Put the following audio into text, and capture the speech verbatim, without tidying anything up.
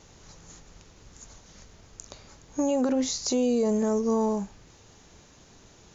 не грусти нло